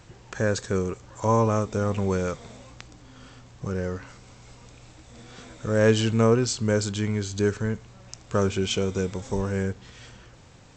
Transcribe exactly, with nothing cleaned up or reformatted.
passcode all out there on the web. Whatever. Or as you notice, messaging is different. Probably should have showed that beforehand.